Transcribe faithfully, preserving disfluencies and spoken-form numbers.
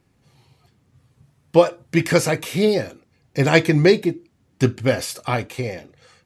but because I can, and I can make it the best I can.